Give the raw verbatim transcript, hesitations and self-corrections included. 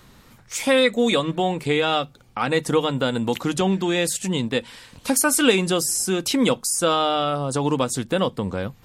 최고 연봉 계약 안에 들어간다는 뭐 그 정도의 수준인데 텍사스 레인저스 팀 역사적으로 봤을 때는 어떤가요?